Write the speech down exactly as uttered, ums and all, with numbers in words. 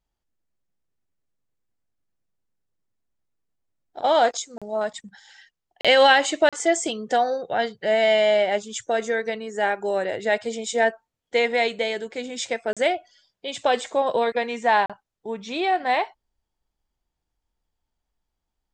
Ótimo, ótimo. Eu acho que pode ser assim. Então, a, é, a gente pode organizar agora, já que a gente já teve a ideia do que a gente quer fazer, a gente pode co- organizar o dia, né?